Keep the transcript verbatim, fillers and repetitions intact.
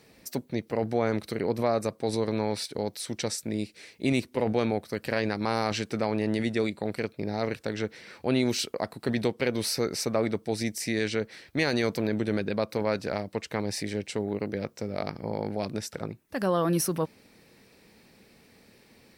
Vstupný problém, ktorý odvádza pozornosť od súčasných iných problémov, ktoré krajina má, že teda oni nevideli konkrétny návrh, takže oni už ako keby dopredu sa, sa dali do pozície, že my ani o tom nebudeme debatovať a počkáme si, že čo urobia teda vládne strany. Tak ale oni sú vo